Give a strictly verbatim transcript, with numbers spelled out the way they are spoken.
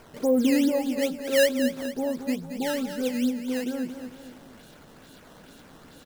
polują nad nami w sposób Boże i